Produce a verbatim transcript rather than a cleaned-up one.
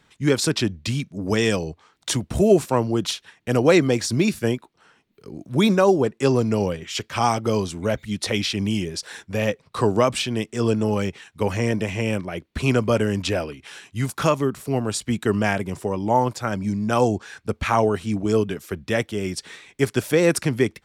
you have such a deep well to pull from, which in a way makes me think we know what Illinois, Chicago's reputation is, that corruption in Illinois go hand to hand like peanut butter and jelly. You've covered former Speaker Madigan for a long time. You know the power he wielded for decades. If the feds convict